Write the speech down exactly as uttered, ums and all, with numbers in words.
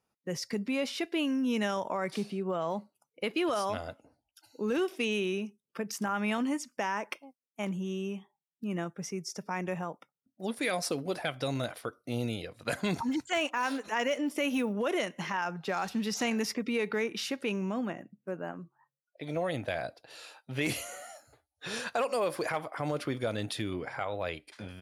this could be a shipping, you know, arc, if you will. If you will. It's not. Luffy puts Nami on his back and he, you know, proceeds to find her help. Luffy also would have done that for any of them. I'm just saying, I'm, I didn't say he wouldn't have, Josh. I'm just saying this could be a great shipping moment for them. Ignoring that, the I don't know if we, how how much we've gone into how like